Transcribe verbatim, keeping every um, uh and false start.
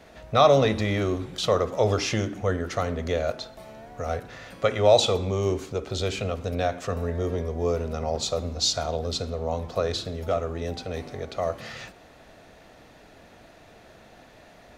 Not only do you sort of overshoot where you're trying to get, right, but you also move the position of the neck from removing the wood, and then all of a sudden the saddle is in the wrong place and you've got to re-intonate the guitar.